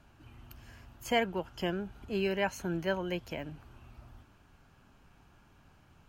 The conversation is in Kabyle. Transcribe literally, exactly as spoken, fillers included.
Ttarguɣ-kem i uriɣ sendiḍelli kan.